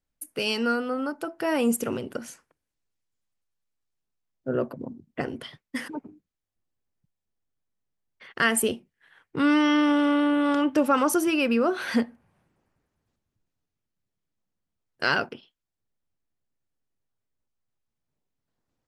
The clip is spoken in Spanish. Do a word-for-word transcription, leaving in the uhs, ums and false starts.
Este, no, no, no toca instrumentos, solo como canta. Ah, sí. Mm, ¿tu famoso sigue vivo? Ah, ok.